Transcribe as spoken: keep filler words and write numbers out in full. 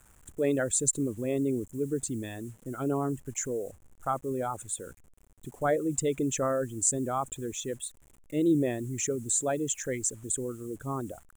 explained our system of landing with Liberty men, an unarmed patrol, properly officered, to quietly take in charge and send off to their ships any men who showed the slightest trace of disorderly conduct.